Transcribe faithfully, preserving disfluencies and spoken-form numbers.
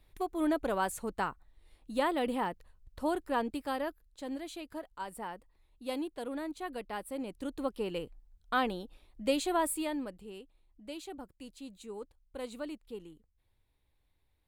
महत्त्वपूर्ण प्रवास होता. या लढ्यात थोर क्रांतिकारक चंद्रशेखर आझाद यांनी तरुणांच्या गटाचे नेतृत्व केले आणि देशवासियांमध्ये देशभक्तीची ज्योत प्रज्वलित केली.